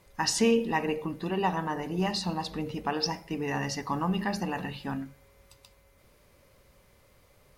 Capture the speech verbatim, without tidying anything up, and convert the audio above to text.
Así, la agricultura y la ganadería son las principales actividades económicas de la región.